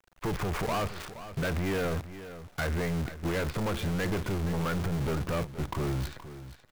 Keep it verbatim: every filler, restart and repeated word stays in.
for, for, for us that year, I think we had so much negative momentum built up because